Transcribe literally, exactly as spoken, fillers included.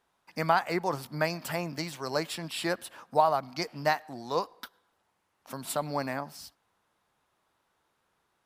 Am I able to maintain these relationships while I'm getting that look from someone else?